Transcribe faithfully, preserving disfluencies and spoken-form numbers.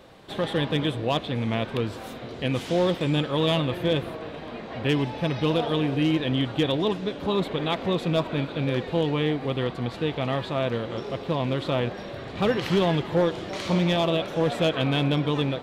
Frustrating thing just watching the match was in the fourth and then early on in the fifth, they would kind of build an early lead and you'd get a little bit close but not close enough, and they pull away, whether it's a mistake on our side or a, a kill on their side. How did it feel on the court coming out of that fourth set and then them building that